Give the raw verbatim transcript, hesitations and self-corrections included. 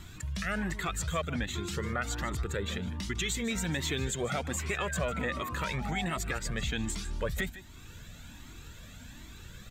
and cuts carbon emissions from mass transportation. Reducing these emissions will help us hit our target of cutting greenhouse gas emissions by fifty